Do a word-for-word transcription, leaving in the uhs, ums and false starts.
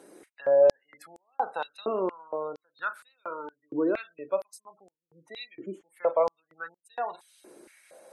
Euh, et toi, t'as, t'as, t'as déjà fait euh, des voyages, mais pas forcément pour visiter, mais plus pour faire par exemple de l'humanitaire.